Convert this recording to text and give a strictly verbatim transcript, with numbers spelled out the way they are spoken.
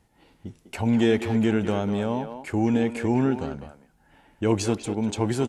경계에 경계를 더하며 교훈에 교훈을 더하며 여기서 조금 저기서